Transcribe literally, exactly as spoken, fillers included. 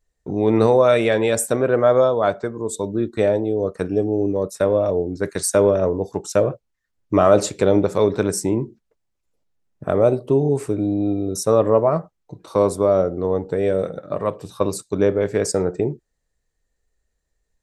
وان هو يعني يستمر معاه بقى واعتبره صديق يعني، واكلمه ونقعد سوا او نذاكر سوا او نخرج سوا. ما عملش الكلام ده في اول ثلاث سنين. عملته في السنة الرابعة، كنت خلاص بقى اللي هو انت ايه، قربت تخلص الكلية بقى فيها سنتين.